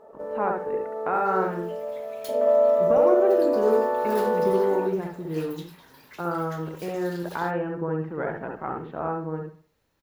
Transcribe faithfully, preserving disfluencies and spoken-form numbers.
Toxic. Um, but we're going to do, and we're doing what we have to do. Um, and I am going to rest. I promise y'all. I'm going